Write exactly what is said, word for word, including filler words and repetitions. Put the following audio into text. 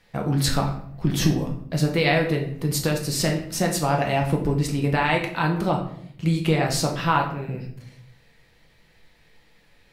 af ultrakultur. Altså det er jo den, den største salg, salgsvare, der er for Bundesliga. Der er ikke andre ligaer, som har den